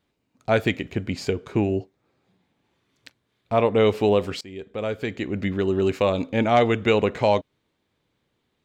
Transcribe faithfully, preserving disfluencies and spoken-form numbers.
I think it could be so cool. I don't know if we'll ever see it, but I think it would be really, really fun. And I would build a cog